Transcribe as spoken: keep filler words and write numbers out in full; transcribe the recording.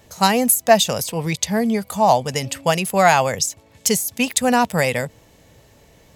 Client Specialist will return your call within twenty-four hours. To speak to an operator,